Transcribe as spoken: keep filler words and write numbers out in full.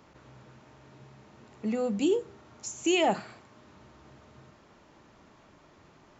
люби всех